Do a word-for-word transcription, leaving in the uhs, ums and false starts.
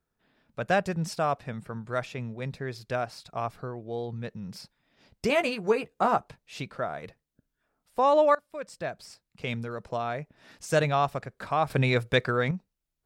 But that didn't stop him from brushing winter's dust off her wool mittens. "Danny, wait up!" she cried. "Follow our footsteps," came the reply, setting off a cacophony of bickering.